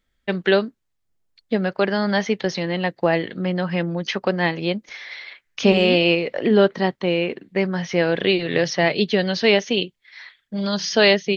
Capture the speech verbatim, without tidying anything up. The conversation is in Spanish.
Por ejemplo, yo me acuerdo de una situación en la cual me enojé mucho con alguien Sí, que lo traté demasiado horrible, o sea, y yo no soy así, no soy así.